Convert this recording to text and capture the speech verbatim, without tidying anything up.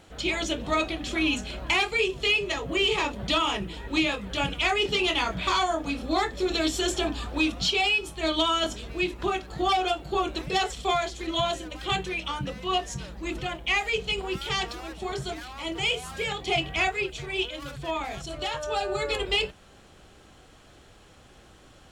Tears of broken trees, everything that we have done, we have done everything in our power. We've worked through their system. We've changed their laws. We've put, quote unquote, the best forestry laws in the country on the books. We've done everything we can to enforce them, and they still take every tree in the forest. So that's why we're going to make